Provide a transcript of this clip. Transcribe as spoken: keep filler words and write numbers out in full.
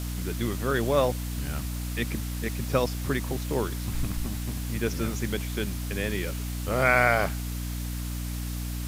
that do it very well, yeah. it can it can tell some pretty cool stories. He just yeah. doesn't seem interested in, in any of it. Ah.